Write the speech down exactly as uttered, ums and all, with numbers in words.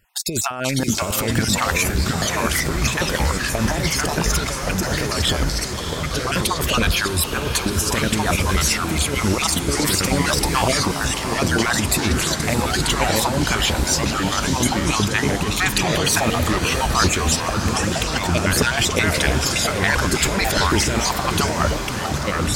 design and thoughtful construction, the rental furniture is built with state-of-the-art furniture, rust-proof stainless steel hardware, weather-ready teeth, and ultra foam cushions. fifteen percent off your rental purchase. Slash eight, and up to twenty-five percent off outdoor.